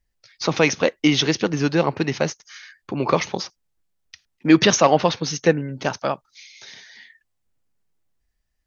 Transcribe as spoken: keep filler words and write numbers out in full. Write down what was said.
sans faire exprès, et je respire des odeurs un peu néfastes pour mon corps, je pense. Mais au pire, ça renforce mon système immunitaire, c'est pas grave.